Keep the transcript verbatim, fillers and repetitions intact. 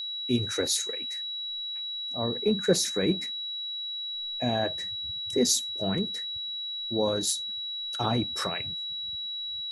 interest rate. Our interest rate at this point was I prime.